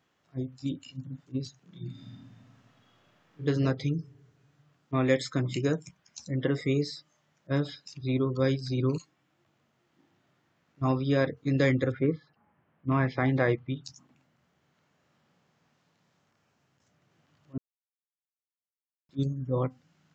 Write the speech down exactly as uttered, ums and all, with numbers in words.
hide the interface. It is nothing. Now let's configure interface f zero by zero. Now we are in the interface. Now assign the I P. one sixteen dot